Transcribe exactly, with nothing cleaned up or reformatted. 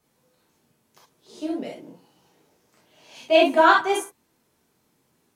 human. They've got this